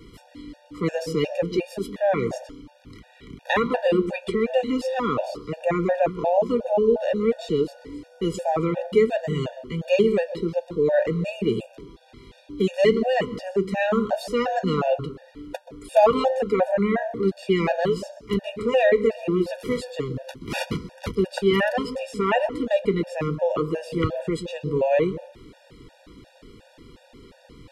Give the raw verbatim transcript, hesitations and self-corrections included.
For the sake of Jesus Christ. Abinub returned to his house, and gathered up all the gold and riches his father had given him, and gave it to the poor and needy. He then went to the town of Samanad, found out the governor Lucianus, and declared that he was a Christian. Lucianus decided to make an example of this young Christian boy.